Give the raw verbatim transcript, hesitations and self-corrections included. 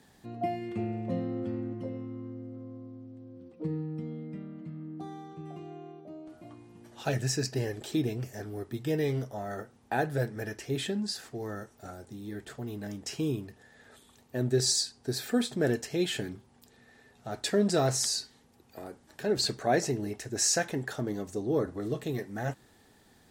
Hi, this is Dan Keating, and we're beginning our Advent meditations for uh, the year twenty nineteen. And this this first meditation uh, turns us uh, kind of surprisingly to the second coming of the Lord. We're looking at Matthew.